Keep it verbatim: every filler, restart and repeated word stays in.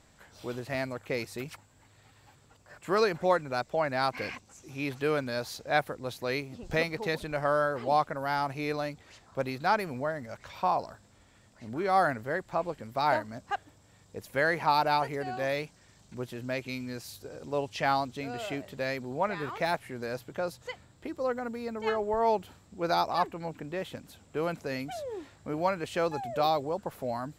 with his handler, Casey. It's really important that I point out that he's doing this effortlessly, paying attention to her, walking around, heeling, but he's not even wearing a collar. And we are in a very public environment. It's very hot out here today, which is making this a little challenging to shoot today. We wanted to capture this because people are going to be in the real world without optimal conditions, doing things. We wanted to show that the dog will perform